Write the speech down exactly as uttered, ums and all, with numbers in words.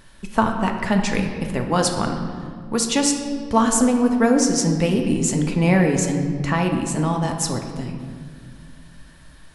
He thought that country, if there was one, was just blossoming with roses and babies and canaries and tidies and all that sort of thing.